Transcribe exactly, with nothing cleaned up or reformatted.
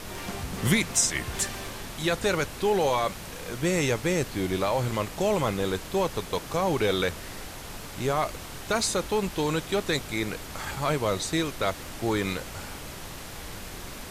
Vitsit. Ja tervetuloa V ja V-tyylillä ohjelman kolmannelle tuotantokaudelle. Ja tässä tuntuu nyt jotenkin aivan siltä, kuin